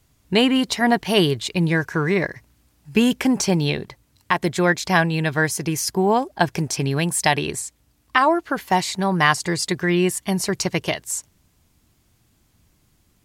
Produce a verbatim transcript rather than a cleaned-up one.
Maybe turn a page in your career. Be continued at the Georgetown University School of Continuing Studies. Our professional master's degrees and certificates